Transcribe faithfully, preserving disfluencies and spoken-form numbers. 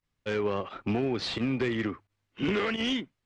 お前はもう死んでいる。何？